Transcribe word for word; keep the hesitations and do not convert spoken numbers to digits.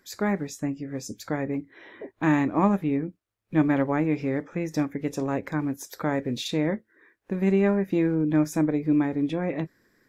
subscribers, thank you for subscribing. And all of you, no matter why you're here, please don't forget to like, comment, subscribe, and share the video if you know somebody who might enjoy it.